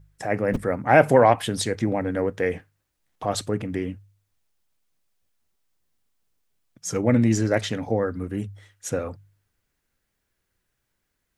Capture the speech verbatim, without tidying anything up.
tagline from. I have four options here if you want to know what they possibly can be. So one of these is actually a horror movie. So